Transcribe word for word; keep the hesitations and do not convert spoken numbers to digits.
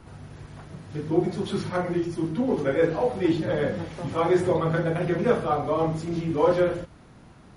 Der Logizug sozusagen nicht so tut, oder der ist auch nicht. Äh, die Frage ist doch, man kann dann ja wieder fragen, warum ziehen die Leute